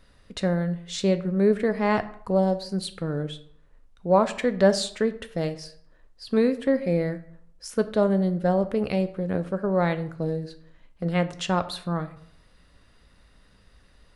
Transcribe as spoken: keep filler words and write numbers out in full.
Returned, she had removed her hat, gloves, and spurs, washed her dust-streaked face, smoothed her hair, slipped on an enveloping apron over her riding clothes, and had the chops frying.